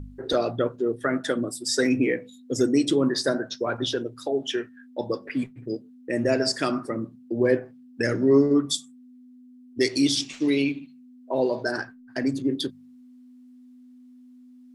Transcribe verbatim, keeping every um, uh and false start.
uh, Doctor Frank Thomas was saying here, is a need to understand the tradition, the culture of the people, and that has come from where their roots, the history, all of that. I need to be able to